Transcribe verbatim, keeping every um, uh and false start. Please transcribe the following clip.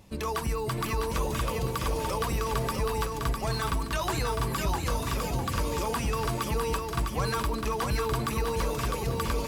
Do yo yo yo yo do yo yo yo wanna do yo yo yo do yo yo yo wanna do yo yo yo